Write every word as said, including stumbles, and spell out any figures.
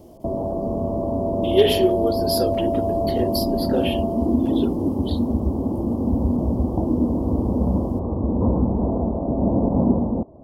The issue was the subject of intense discussion in user groups.